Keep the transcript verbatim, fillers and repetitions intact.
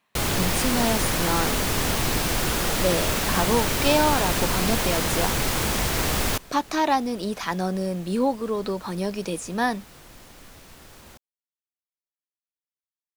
임신하였으면 네, 바로 꾀어라고 번역되었지요. 파타라는 이 단어는 미혹으로도 번역이 되지만